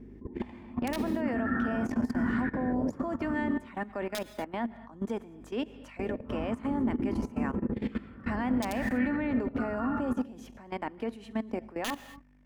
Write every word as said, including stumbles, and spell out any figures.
여러분도 이렇게 소소하고 소중한 자랑거리가 있다면 언제든지 자유롭게 사연 남겨주세요. 강한나의 볼륨을 높여요 홈페이지 게시판에 남겨주시면 되고요.